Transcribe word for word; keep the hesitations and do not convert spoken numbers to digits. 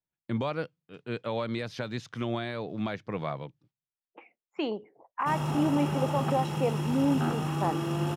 Embora a O M S já disse que não é o mais provável. Sim, há aqui uma informação que eu acho que é muito interessante.